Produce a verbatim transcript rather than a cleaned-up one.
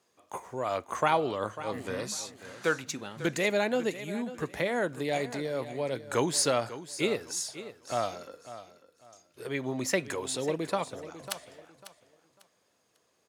cr- crowler uh, of this. thirty-two ounce. But David, I know that you prepared the idea of what a gosa is. Uh, I mean, when we say gosa, what are we talking about?